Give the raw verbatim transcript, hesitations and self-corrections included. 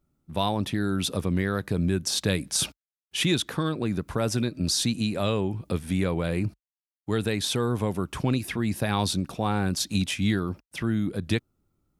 Volunteers of America Mid-States. She is currently the president and C E O of V O A, where they serve over twenty-three thousand clients each year through addiction